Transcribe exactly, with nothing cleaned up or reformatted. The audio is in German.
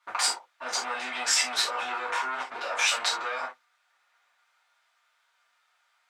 Also mein Lieblingsteam ist auch Liverpool, mit Abstand sogar.